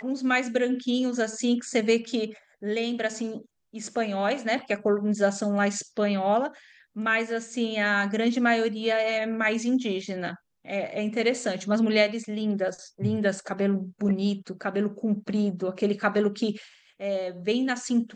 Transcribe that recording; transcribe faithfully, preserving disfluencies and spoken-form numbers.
uns mais branquinhos, assim, que você vê que lembra, assim, espanhóis, né? Porque a colonização lá é espanhola, mas, assim, a grande maioria é mais indígena. É, é interessante, umas mulheres lindas, lindas, cabelo bonito, cabelo comprido, aquele cabelo que é, vem na cintura.